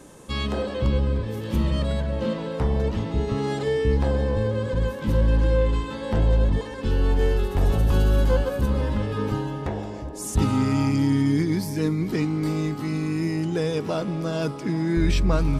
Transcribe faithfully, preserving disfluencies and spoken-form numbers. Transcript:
Sen beni bile bana düşman